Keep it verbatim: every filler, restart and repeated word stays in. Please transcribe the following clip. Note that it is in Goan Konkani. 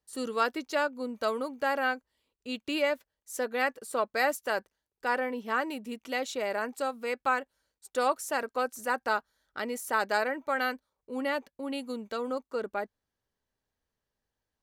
सुरवातीच्या गुंतवणूकदारांक ईटीएफ सगळ्यांत सोपे आसतात कारण ह्या निधींतल्या शेअरांचो वेपार स्टॉक्स सारकोच जाता आनी सादारणपणान उण्यांत उणी गुंतवणूक करपाची